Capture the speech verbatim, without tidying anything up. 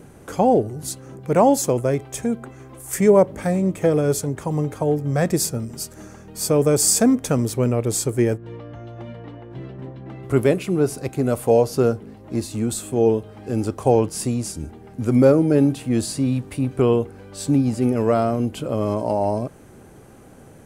colds, but also they took fewer painkillers and common cold medicines, so their symptoms were not as severe. Prevention with Echinophore's is useful in the cold season. The moment you see people sneezing around uh, or